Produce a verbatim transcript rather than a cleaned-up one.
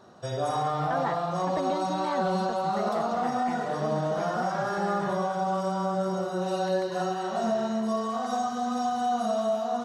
เอาล่ะถ้าเป็นเรื่องที่แม่ล้มตัดสินใจจัดฉากการหาเงินที่เราต้องสองคน